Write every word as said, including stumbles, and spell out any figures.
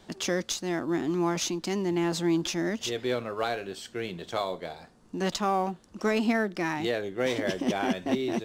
a church there in Washington, the Nazarene Church. He'll be on the right of the screen, the tall guy. The tall, gray-haired guy. Yeah, the gray-haired guy. And he's